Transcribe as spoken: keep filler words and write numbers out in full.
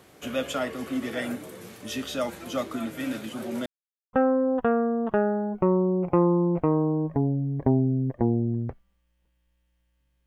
Op de website ook iedereen zichzelf zou kunnen vinden. Dus op het moment